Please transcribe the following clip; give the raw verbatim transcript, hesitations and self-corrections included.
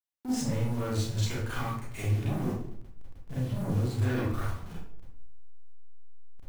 His name was Mister Cock-A-Doodle, and he was very proud.